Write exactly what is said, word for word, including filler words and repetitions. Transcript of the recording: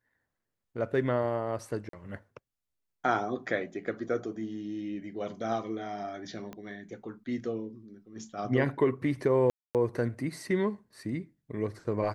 la prima stagione. Ah, ok, ti è capitato di, di guardarla, diciamo, come ti ha colpito, come è Mi ha stato? colpito tantissimo, sì, l'ho trovata